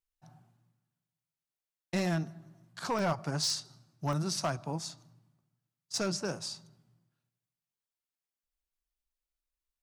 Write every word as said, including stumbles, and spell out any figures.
And Cleopas, one of the disciples, says this.